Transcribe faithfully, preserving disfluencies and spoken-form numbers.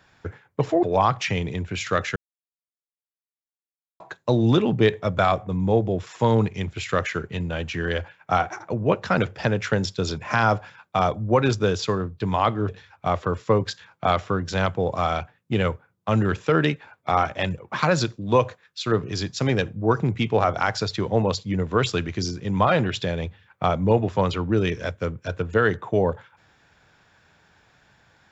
Before blockchain infrastructure, talk a little bit about the mobile phone infrastructure in Nigeria. Uh, what kind of penetrance does it have? Uh, what is the sort of demography uh, for folks, uh, for example, uh, you know, under thirty? Uh, and how does it look? Sort of, is it something that working people have access to almost universally? Because in my understanding, uh, mobile phones are really at the at the very core